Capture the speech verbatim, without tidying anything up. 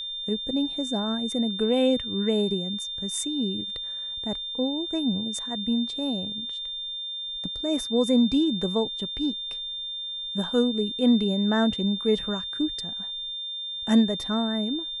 opening his eyes in a great radiance, perceived that all things had been changed. The place was indeed the Vulture Peak, the holy Indian mountain Gridhrakûta, and the time